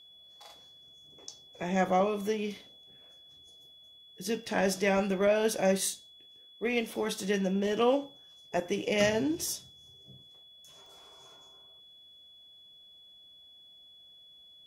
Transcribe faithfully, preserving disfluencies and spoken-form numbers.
I have all of the zip ties down the rows. I reinforced it in the middle at the ends.